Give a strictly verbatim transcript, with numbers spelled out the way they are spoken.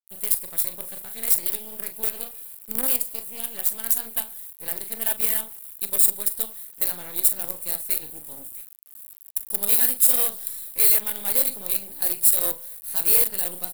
que paseen por Cartagena y se lleven un recuerdo muy especial de la Semana Santa, de la Virgen de la Piedad y por supuesto de la maravillosa labor que hace el Grupo once. Como bien ha dicho el hermano mayor y como bien ha dicho Javier de la agrupación